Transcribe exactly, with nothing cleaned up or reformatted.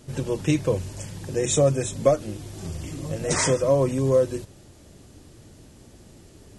multiple people. They saw this button, and they said, "Oh, you are the